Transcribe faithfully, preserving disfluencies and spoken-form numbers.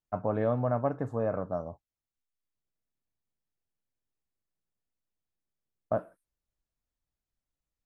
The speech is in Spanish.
Napoleón Bonaparte fue derrotado. Pa-